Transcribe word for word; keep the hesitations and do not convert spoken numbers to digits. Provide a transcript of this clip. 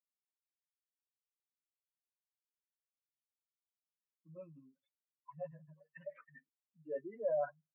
Betul. Jadi ya